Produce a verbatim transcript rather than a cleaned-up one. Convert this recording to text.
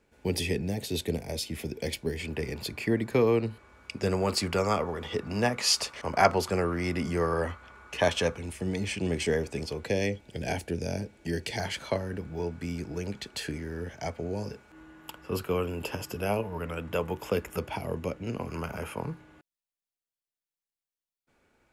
Once you hit next, it's going to ask you for the expiration date and security code. Then once you've done that, we're going to hit next. Um, Apple's going to read your Cash App information, make sure everything's okay. And after that, your Cash Card will be linked to your Apple Wallet. So let's go ahead and test it out. We're going to double click the power button on my iPhone.